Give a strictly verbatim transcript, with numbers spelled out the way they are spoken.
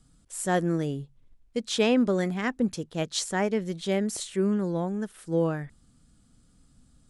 Suddenly, the Chamberlain happened to catch sight of the gems strewn along the floor.